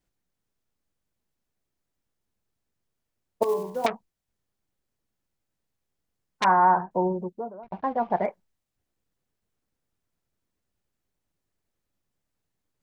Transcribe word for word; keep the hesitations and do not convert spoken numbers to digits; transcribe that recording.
Ừ, đúng rồi. À, ừ, đúng rồi, đúng rồi, khác nhau thật đấy.